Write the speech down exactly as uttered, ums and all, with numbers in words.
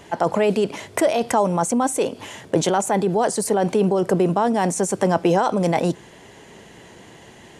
atau kredit ke akaun masing-masing. Penjelasan dibuat susulan timbul kebimbangan sesetengah pihak mengenai